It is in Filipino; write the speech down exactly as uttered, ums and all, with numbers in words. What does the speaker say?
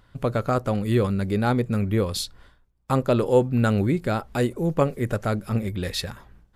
Pagkakataong iyon na ginamit ng Diyos ang kaloob ng wika ay upang itatag ang iglesia.